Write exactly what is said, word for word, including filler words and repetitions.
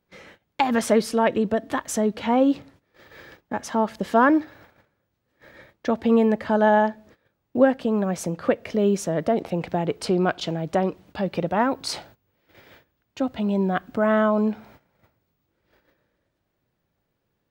ever so slightly, but that's okay. That's half the fun. Dropping in the colour, working nice and quickly, so I don't think about it too much and I don't poke it about. Dropping in that brown.